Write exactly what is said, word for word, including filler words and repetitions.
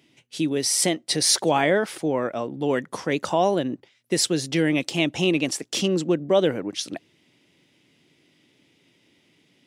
He was sent to squire for uh, Lord Crakehall, and this was during a campaign against the Kingswood Brotherhood, which is an